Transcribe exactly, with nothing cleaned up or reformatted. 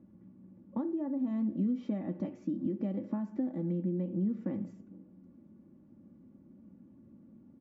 On the other hand, you share a taxi, you get it faster and maybe make new friends.